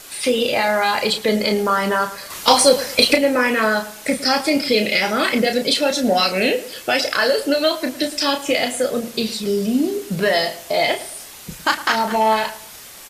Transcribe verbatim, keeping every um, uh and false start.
C-Ära, ich bin in meiner, auch so, ich bin in meiner Pistaziencreme-Ära, in der bin ich heute Morgen, weil ich alles nur noch mit Pistazie esse und ich liebe es. Aber